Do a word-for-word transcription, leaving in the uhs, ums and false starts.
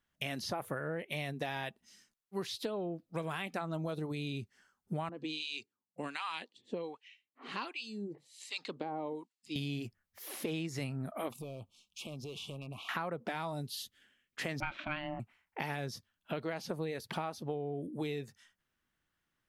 and suffer, and that we're still reliant on them whether we want to be or not. So how do you think about the phasing of the transition and how to balance transitioning as aggressively as possible with